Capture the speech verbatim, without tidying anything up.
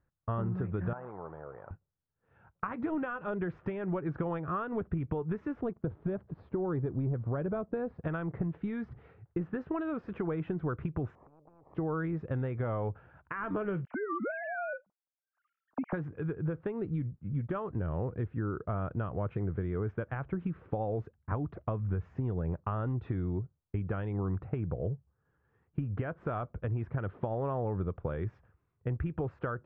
onto oh the God. dining room area. I do not understand what is going on with people. This is like the fifth story that we have read about this, and I'm confused. Is this one of those situations where people see stories and they go, I'm going to... Because the, the thing that you you don't know, if you're uh, not watching the video, is that after he falls out of the ceiling onto a dining room table, he gets up and he's kind of fallen all over the place, and people start